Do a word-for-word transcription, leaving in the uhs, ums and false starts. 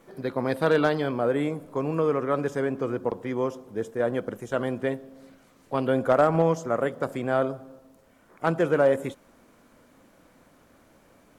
de comenzar el año en Madrid con uno de los grandes eventos deportivos de este año, precisamente cuando encaramos la recta final antes de la decisión